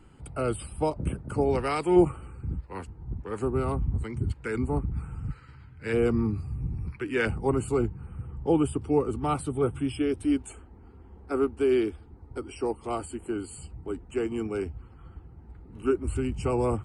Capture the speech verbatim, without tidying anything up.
as fuck Colorado, or wherever we are. I think it's Denver. Um, but yeah, honestly, all the support is massively appreciated. Everybody at the Shaw Classic is like genuinely rooting for each other.